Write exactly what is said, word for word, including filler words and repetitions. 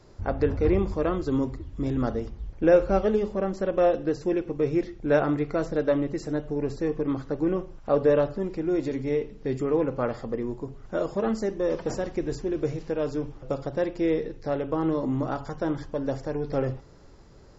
عبدالکریم خرم زموږ میلمه دی. له ښاغلي خرم سره به د سولې په بهیر له امریکا سره د امنیتي سند په وروستیو پرمختګونو او د راتلونکي لویې جرګې د جوړولو په اړه خبرې وکړو. خرم صاحب، په سر کې د سولې بهیر ته راځو. په قطر کې طالبانو موقتا خپل دفتر وتړه.